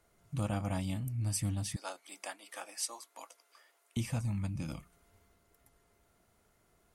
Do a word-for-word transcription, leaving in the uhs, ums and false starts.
Dora Bryan nació en la ciudad británica de Southport, hija de un vendedor.